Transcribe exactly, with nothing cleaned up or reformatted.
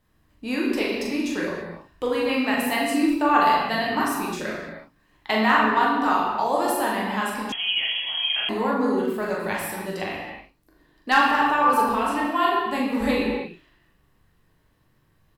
You take it to be true, believing that since you thought it, then it must be true. And that one thought all of a sudden has controlled your mood for the rest of the day. Now, if that thought was a positive one, then great.